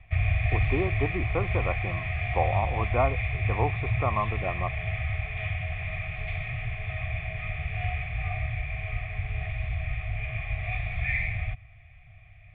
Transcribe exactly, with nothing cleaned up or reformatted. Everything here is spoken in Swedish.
Och det, det visade sig verkligen vara. Och där, det var också spännande där med att